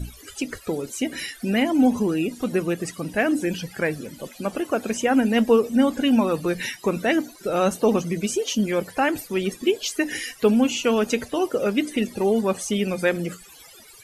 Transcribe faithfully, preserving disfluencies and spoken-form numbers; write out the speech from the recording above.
в тіктоці не могли подивитись контент з інших країн. Тобто, наприклад, росіяни не, бо, не отримали би контент з того ж бі бі сі чи Нью-Йорк Таймс в своїй стрічці, тому що TikTok відфільтровував всі іноземні